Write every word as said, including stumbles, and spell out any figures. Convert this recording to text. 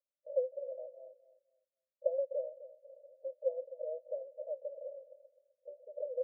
placing them on him. From the door, his dad's girlfriend contemplates if she can